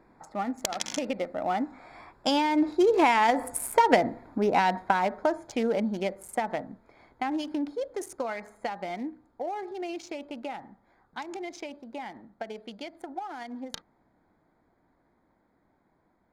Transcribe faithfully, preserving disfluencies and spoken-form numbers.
one, so I'll take a different one. And he has seven. We add five plus two, and he gets seven. Now he can keep the score seven, or he may shake again. I'm going to shake again, but if he gets a one, his